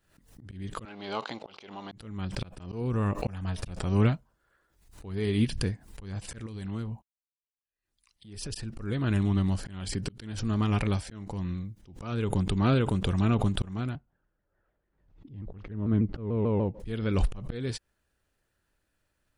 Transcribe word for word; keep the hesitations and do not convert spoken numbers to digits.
Vivir con el miedo a que en cualquier momento el maltratador o, o la maltratadora puede herirte, puede hacerlo de nuevo. Y ese es el problema en el mundo emocional. Si tú tienes una mala relación con tu padre o con tu madre o con tu hermano o con tu hermana y en cualquier momento pierdes los papeles,